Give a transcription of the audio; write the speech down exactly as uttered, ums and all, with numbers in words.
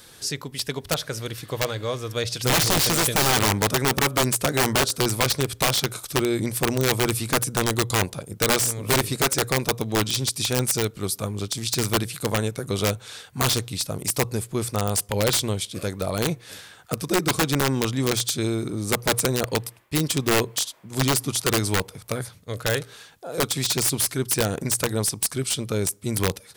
Chcę kupić tego ptaszka zweryfikowanego za dwadzieścia cztery tysiące. No właśnie się zastanawiam, bo tak naprawdę Instagram Badge to jest właśnie ptaszek, który informuje o weryfikacji danego konta. I teraz no weryfikacja konta to było dziesięć tysięcy plus tam rzeczywiście zweryfikowanie tego, że masz jakiś tam istotny wpływ na społeczność i tak dalej. A tutaj dochodzi nam możliwość zapłacenia od pięciu do dwudziestu czterech złotych, tak? Okej. Okay. Oczywiście subskrypcja Instagram Subscription to jest pięć złotych.